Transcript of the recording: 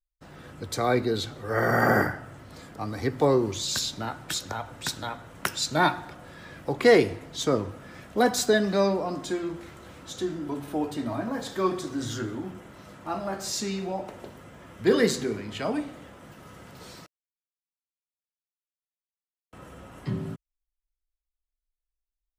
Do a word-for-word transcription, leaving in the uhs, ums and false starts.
The tigers roar, and the hippos snap, snap, snap, snap. Okay, so let's then go on to student book forty-nine. Let's go to the zoo and let's see what Billy's doing, shall we?